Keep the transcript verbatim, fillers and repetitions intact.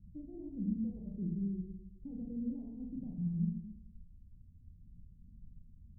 คือก็ยังเห็นทำตัวปกติดีใครจะไปรู้ล่ะว่าเขาคิดแบบนั้น